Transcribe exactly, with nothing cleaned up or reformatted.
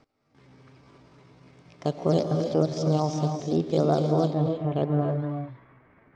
Какой актер снялся в клипе «Лагода, родная»?